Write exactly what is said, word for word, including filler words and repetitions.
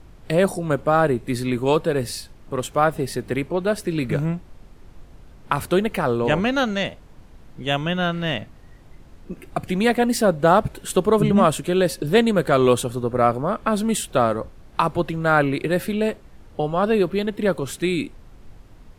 έχουμε πάρει τις λιγότερες προσπάθειες σε τρίποντα στη Λίγκα. Mm-hmm. Αυτό είναι καλό. Για μένα ναι. Για μένα ναι. Απ' τη μία κάνεις adapt στο πρόβλημά mm-hmm. σου και λες δεν είμαι καλός σε αυτό το πράγμα, ας μη σουτάρω. Από την άλλη, ρε φίλε, ομάδα η οποία είναι τριακοστή